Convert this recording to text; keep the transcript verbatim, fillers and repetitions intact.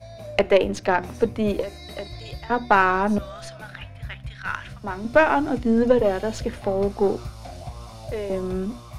af dagens gang, fordi at, at det er bare noget, som er rigtig, rigtig rart for mange børn at vide, hvad det er, der skal foregå. Øhm,